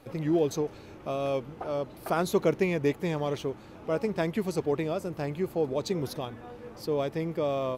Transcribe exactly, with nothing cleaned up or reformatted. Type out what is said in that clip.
I think you also uh, uh, fans तो करते हैं देखते हैं हमारा show, but I think thank you for supporting us and thank you for watching Muskaan. So I think uh,